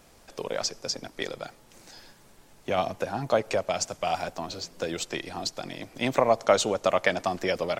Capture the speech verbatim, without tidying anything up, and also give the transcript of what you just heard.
turia sitten sinne pilveen. Ja tehdään kaikkea päästä päähän, että on se sitten just ihan sitä niin infraratkaisua, että rakennetaan tietoverkko